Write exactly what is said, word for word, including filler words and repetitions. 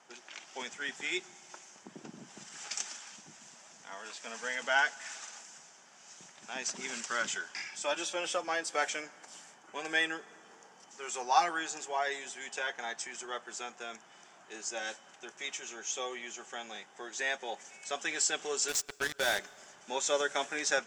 zero point three feet. Now we're just going to bring it back. Nice even pressure. So I just finished up my inspection. One of the main, there's a lot of reasons why I use Vutec and I choose to represent them, is that their features are so user-friendly. For example, something as simple as this debris bag. Most other companies have